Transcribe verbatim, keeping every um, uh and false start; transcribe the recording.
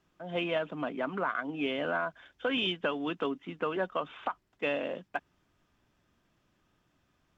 氣啊，同埋飲冷嘢啦，所以就會導致到一個濕嘅。